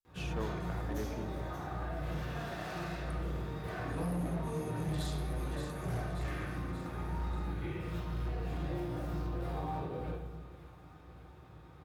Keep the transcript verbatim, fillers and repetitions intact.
الشغل عامل ايه فيه؟